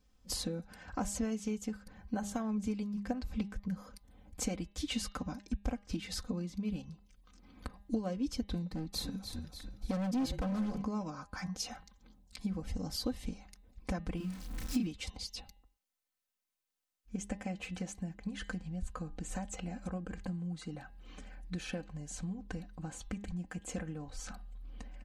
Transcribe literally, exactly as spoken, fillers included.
о связи этих на самом деле не конфликтных, теоретического и практического измерений. Уловить эту интуицию, я надеюсь, поможет глава о Канте, его философии, добре и вечности. Есть такая чудесная книжка немецкого писателя Роберта Музеля «Душевные смуты воспитанника Терлёса».